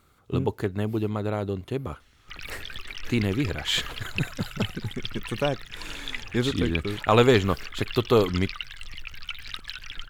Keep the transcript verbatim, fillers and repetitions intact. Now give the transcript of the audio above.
Lebo keď nebude mať rád on teba, ty nevyhráš. Je to tak. Je to Čiže, tak. Ale vieš, no, však toto my